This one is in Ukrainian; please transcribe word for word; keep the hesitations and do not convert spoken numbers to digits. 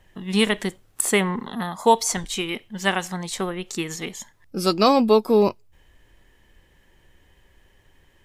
вірити цим хлопцям, чи зараз вони чоловіки, звісно. З одного боку,